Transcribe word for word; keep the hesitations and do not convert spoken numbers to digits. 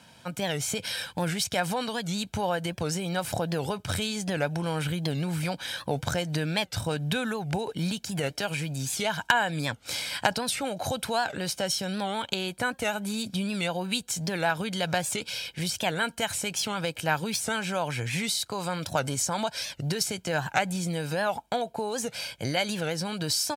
Intéressés ont jusqu'à vendredi pour déposer une offre de reprise de la boulangerie de Nouvion auprès de Maître Delobot, liquidateur judiciaire à Amiens. Attention au Crotoy, le stationnement est interdit du numéro huit de la rue de la Bassée jusqu'à l'intersection avec la rue Saint-Georges jusqu'au vingt-trois décembre de sept heures à dix-neuf heures, en cause la livraison de cent